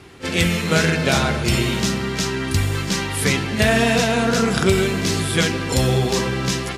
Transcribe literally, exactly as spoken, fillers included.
in Berdari vind nergens een oor.